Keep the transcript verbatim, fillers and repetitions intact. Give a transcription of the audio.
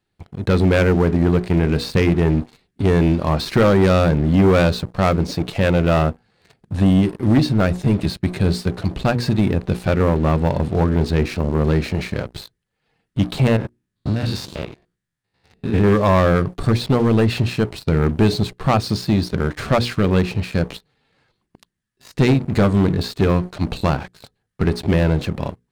It doesn't matter whether you're looking at a state in, in Australia, in the U S, a province in Canada. The reason I think is because the complexity at the federal level of organizational relationships. You can't legislate. There are personal relationships, there are business processes, there are trust relationships. State government is still complex, but it's manageable.